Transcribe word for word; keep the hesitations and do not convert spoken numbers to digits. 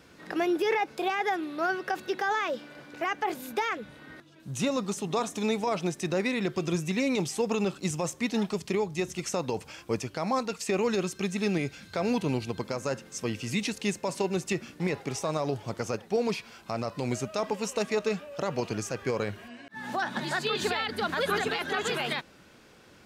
Командир отряда Новиков Николай. Рапорт сдан. Дело государственной важности доверили подразделениям, собранных из воспитанников трех детских садов. В этих командах все роли распределены. Кому-то нужно показать свои физические способности, медперсоналу оказать помощь, а на одном из этапов эстафеты работали саперы. Вот, откручивай, Артем, быстро, откручивай, откручивай.